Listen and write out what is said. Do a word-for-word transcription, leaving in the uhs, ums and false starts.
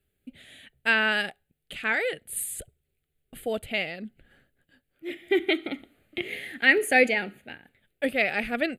Uh, carrots for tan. I'm so down for that. Okay, I haven't